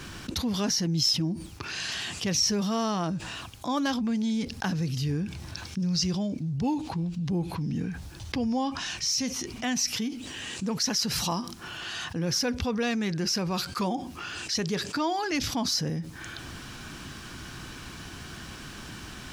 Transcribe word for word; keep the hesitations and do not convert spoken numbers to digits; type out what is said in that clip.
trouvera sa mission, qu'elle sera en harmonie avec Dieu, nous irons beaucoup, beaucoup mieux. Pour moi, c'est inscrit, donc ça se fera. Le seul problème est de savoir quand, c'est-à-dire quand les Français